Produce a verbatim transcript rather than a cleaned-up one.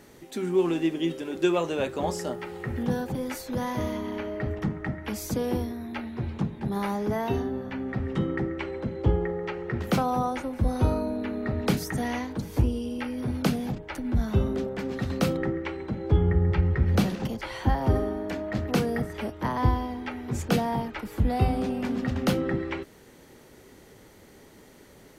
Toujours le débrief de nos devoirs de vacances.